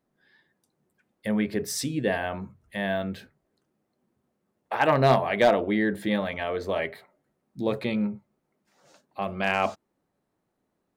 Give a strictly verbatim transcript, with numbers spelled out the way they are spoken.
and we could see them. And I don't know, I got a weird feeling. I was like looking on map